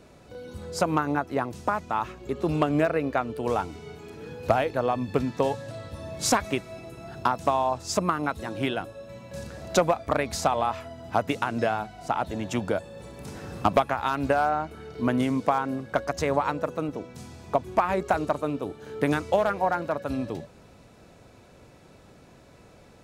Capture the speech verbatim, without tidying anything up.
Semangat yang patah itu mengeringkan tulang, baik dalam bentuk sakit atau semangat yang hilang. Coba periksalah hati Anda saat ini juga. Apakah Anda menyimpan kekecewaan tertentu, kepahitan tertentu dengan orang-orang tertentu?